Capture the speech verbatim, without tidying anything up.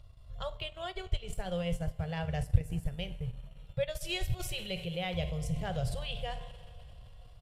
aunque no haya utilizado esas palabras precisamente, pero sí es posible que le haya aconsejado a su hija